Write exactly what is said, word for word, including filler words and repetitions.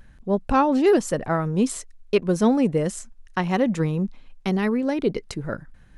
"Well, pardieu," said Aramis, "it was only this. I had a dream, and I related it to her."